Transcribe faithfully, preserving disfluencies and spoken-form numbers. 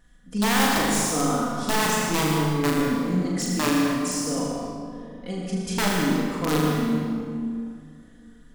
The artist thought he was dealing with an inexperienced soul and continued accordingly.